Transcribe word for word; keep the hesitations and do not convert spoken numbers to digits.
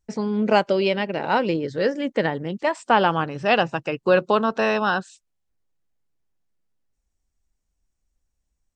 Es un rato bien agradable y eso es literalmente hasta el amanecer, hasta que el cuerpo no te dé más.